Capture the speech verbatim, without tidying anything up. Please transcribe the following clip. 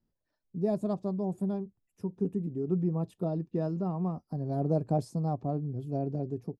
Diğer taraftan da Hoffenheim çok kötü gidiyordu. Bir maç galip geldi ama hani Werder karşısında ne yapar bilmiyoruz. Werder de çok